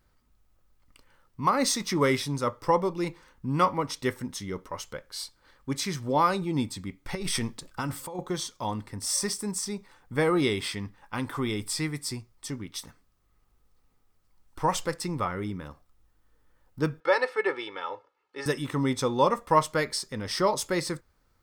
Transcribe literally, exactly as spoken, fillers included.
My situations are probably not much different to your prospects, which is why you need to be patient and focus on consistency, variation, and creativity to reach them. Prospecting via email. The benefit of email is that you can reach a lot of prospects in a short space of time